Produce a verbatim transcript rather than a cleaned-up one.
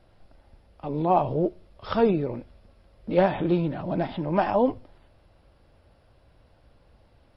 الله خير لأهلنا ونحن معهم